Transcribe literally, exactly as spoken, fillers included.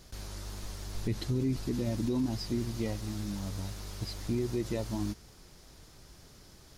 به طوری که در دو مسیر جریان یابد، از پیر به جوان